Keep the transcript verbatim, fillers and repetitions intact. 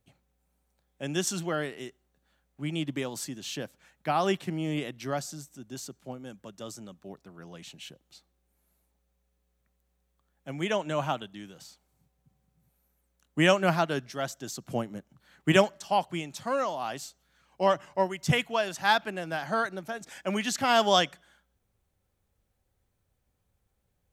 And this is where it, we need to be able to see the shift. Godly community addresses the disappointment but doesn't abort the relationships. And we don't know how to do this. We don't know how to address disappointment. We don't talk, we internalize, or or we take what has happened and that hurt and offense, and we just kind of like